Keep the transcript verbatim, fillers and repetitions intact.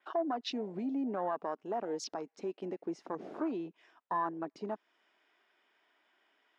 how much you really know about letters by taking the quiz for free on Martina